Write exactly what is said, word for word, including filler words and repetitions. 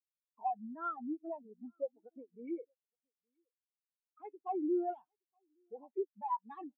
ก่อนหน้านี้ก็ยังอยู่ในตัวปกติดีใครจะไปเรือล่ะอย่ามาคิดแบบนั้น